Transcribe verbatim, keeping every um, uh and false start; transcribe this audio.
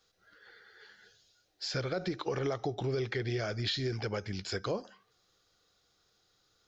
Zergatik horrelako krudelkeria disidente bat hiltzeko?